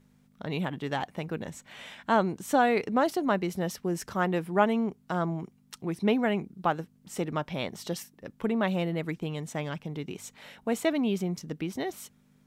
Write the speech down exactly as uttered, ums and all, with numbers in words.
I knew how to do that, thank goodness. Um, so most of my business was kind of running um, with me running by the seat of my pants, just putting my hand in everything and saying I can do this. We're seven years into the business.